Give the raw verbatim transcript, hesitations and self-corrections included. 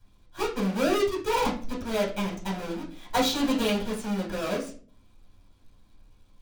"I've been worried to death," declared Aunt Emily, as she began kissing the girls.